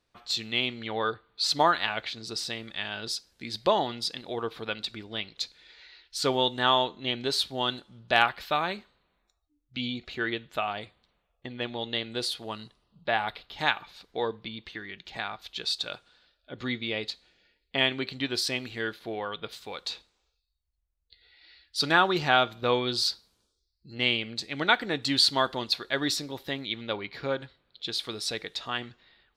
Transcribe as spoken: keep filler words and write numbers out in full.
to name your smart actions the same as these bones in order for them to be linked. So we'll now name this one back thigh, B period thigh, and then we'll name this one back calf, or B period calf, just to abbreviate. And we can do the same here for the foot. So now we have those named, and we're not going to do smart bones for every single thing, even though we could, just for the sake of time.